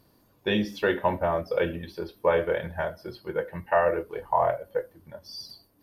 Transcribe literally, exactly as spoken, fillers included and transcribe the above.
These three compounds are used as flavor enhancers with a comparatively high effectiveness.